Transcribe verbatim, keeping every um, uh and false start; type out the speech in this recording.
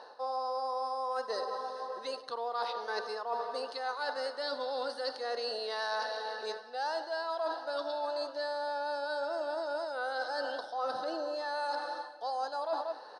ذكر رحمة ربك عبده زكريا إذ نادى ربه نداء خفيا قال رب